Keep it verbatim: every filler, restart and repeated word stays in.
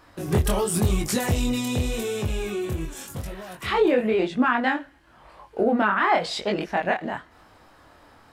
بتعوزني تلاقيني. حي اللي يجمعنا ومعاش اللي فرقنا.